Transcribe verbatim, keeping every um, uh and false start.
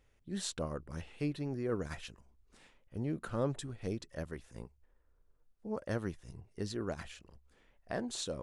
You start by hating the irrational, and you come to hate everything. For everything is irrational, and so